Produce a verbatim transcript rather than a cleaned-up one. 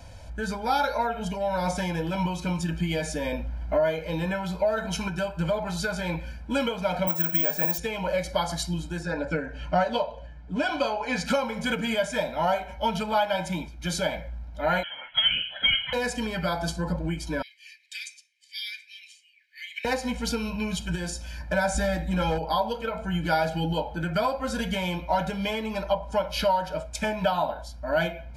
there's a lot of articles going around saying that Limbo's coming to the P S N, all right? And then there was articles from the de developers saying Limbo's not coming to the P S N. It's staying with Xbox exclusive, this, that, and the third. All right, look, Limbo is coming to the P S N, all right, on July nineteenth. Just saying, all right? You've been asking me about this for a couple weeks now. Asked me for some news for this, and I said, you know, I'll look it up for you guys. Well, look, the developers of the game are demanding an upfront charge of ten dollars, all right?